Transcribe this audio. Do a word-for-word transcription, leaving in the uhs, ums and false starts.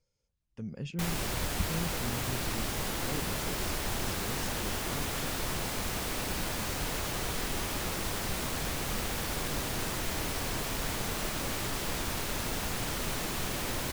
The measurement